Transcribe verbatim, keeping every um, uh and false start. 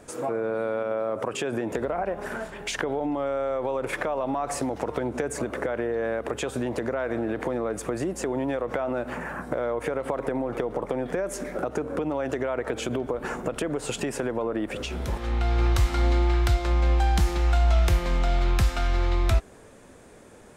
Proces de integrare și că vom valorifica la maxim oportunitățile pe care procesul de integrare ne le pune la dispoziție. Uniunea Europeană oferă foarte multe oportunități, atât până la integrare cât și după, dar trebuie să știi să le valorifici.